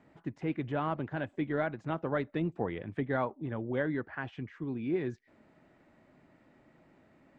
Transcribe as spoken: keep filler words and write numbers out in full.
to take a job and kind of figure out it's not the right thing for you and figure out, you know, where your passion truly is.